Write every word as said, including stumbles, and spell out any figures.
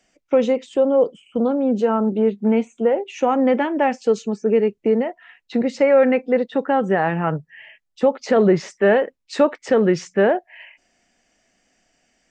projeksiyonu sunamayacağın bir nesle şu an neden ders çalışması gerektiğini, çünkü şey örnekleri çok az ya Erhan. Çok çalıştı, çok çalıştı.